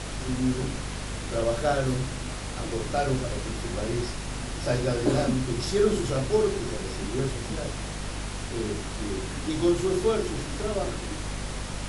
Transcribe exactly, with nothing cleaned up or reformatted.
vinieron, trabajaron, aportaron para que este país salga adelante, hicieron sus aportes a la seguridad social, eh, eh, y con su esfuerzo, su trabajo,